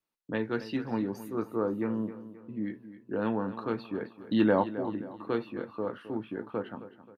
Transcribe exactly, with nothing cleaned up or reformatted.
每个系统有四个英语、人文科学、医疗护理、科学和数学课程。